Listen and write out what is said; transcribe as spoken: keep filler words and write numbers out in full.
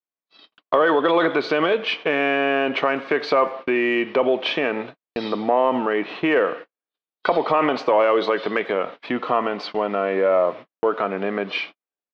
All right, we're going to look at this image and try and fix up the double chin in the mom right here. A couple comments though. I always like to make a few comments when I uh, work on an image.